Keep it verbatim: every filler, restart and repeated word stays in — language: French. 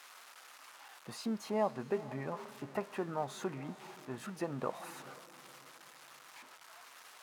Le cimetière de Bedburg est actuellement celui de Zützendorf.